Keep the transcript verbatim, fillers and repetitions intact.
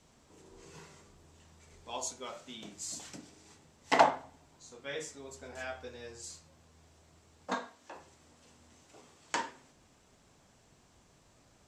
We've also got these. So basically what's going to happen is